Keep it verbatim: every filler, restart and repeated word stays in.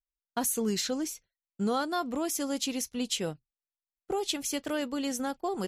Ослышалась, но она бросила через плечо. Впрочем, все трое были знакомы,